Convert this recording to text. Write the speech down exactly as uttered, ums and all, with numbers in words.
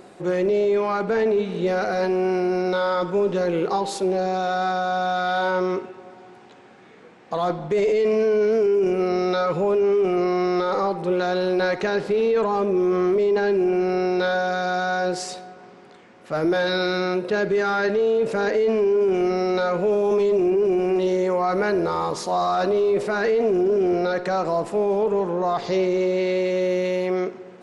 بني وبني أن نعبد الأصنام رب إنهن أضللن كثيرا من الناس فمن تبعني فإنه مني ومن عصاني فإنك غفور رحيم.